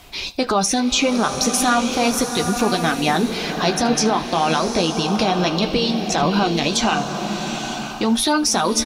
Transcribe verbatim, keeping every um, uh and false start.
一個身穿藍色衫啡色短褲嘅男人喺周梓樂墮樓地點嘅另一邊走向矮牆，用雙手